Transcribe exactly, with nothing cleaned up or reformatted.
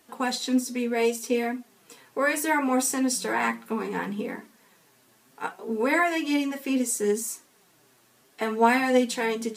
questions to be raised here? Or is there a more sinister act going on here? Uh, where are they getting the fetuses? And why are they trying to